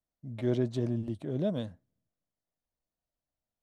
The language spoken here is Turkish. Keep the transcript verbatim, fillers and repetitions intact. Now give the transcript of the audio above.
Görecelilik öyle mi?